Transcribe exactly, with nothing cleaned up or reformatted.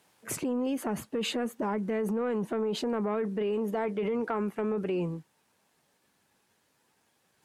Extremely suspicious that there's no information about brains that didn't come from a brain.